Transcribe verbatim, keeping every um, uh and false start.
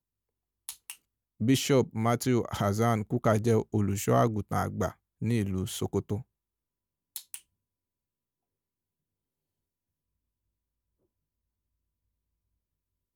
Bishop Matthew Hassan Kukah jẹ́ olùṣọ́ àgùntàn àgbà ní ìlú Sokoto.